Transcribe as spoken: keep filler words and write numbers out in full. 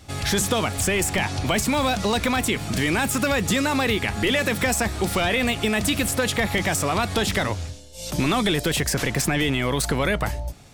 шестого ЦСКА, восьмого Локомотив, двенадцатого Динамо Рига. Билеты в кассах Уфа-арены и на тикетс точка хк салават точка ру. Много ли точек соприкосновения у русского рэпа?